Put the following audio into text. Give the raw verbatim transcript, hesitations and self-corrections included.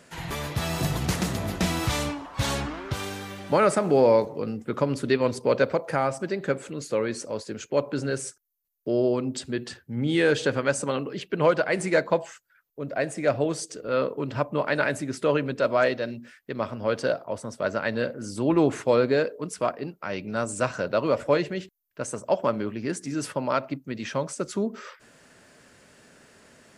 Moin aus Hamburg und willkommen zu Devon Sport, der Podcast mit den Köpfen und Stories aus dem Sportbusiness und mit mir, Stefan Westermann. Und ich bin heute einziger Kopf und einziger Host äh, und habe nur eine einzige Story mit dabei, denn wir machen heute ausnahmsweise eine Solo-Folge und zwar in eigener Sache. Darüber freue ich mich, dass das auch mal möglich ist. Dieses Format gibt mir die Chance dazu.